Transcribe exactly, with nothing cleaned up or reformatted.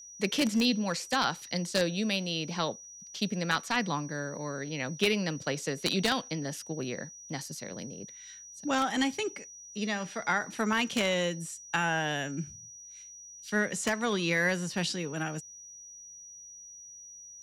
the kids need more stuff. And so you may need help keeping them outside longer or, you know, getting them places that you don't in the school year necessarily need. So. Well, and I think, you know, for our, for my kids, um, for several years, especially when I was